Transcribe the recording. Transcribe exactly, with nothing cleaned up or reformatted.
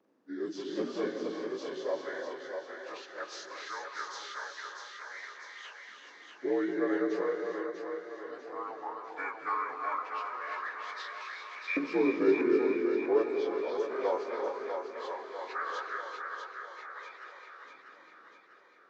Well, you gotta answer it. Sort of maybe a parenthesis on the dark.